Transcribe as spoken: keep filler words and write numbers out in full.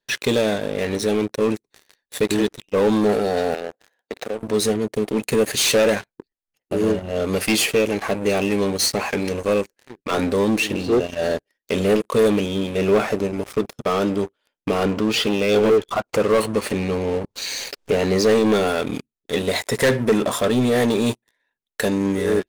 مشكلة يعني زي ما انت قلت، فكرة اللي هم اتربوا زي ما انت بتقول كده في الشارع. مم. آه، مفيش فعلا حد يعلمهم الصح من الغلط. ما عندهمش ال- بالظبط. آه، اللي هي القيم اللي الواحد المفروض يبقى عنده. ما عندوش اللي هي برضه مم. حتى الرغبة في انه يعني زي ما الاحتكاك بالآخرين يعني ايه كان مم.